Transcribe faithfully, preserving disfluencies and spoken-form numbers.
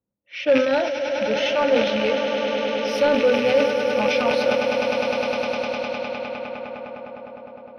Chemin de Champ-Légier, Saint-Bonnet en Champsaur.